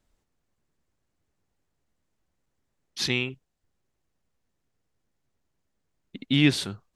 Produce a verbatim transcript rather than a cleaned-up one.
Sim, isso.